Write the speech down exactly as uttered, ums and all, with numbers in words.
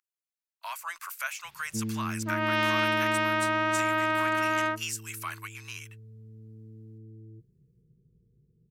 Offering professional-grade supplies backed by product experts so you can quickly and easily find what you need.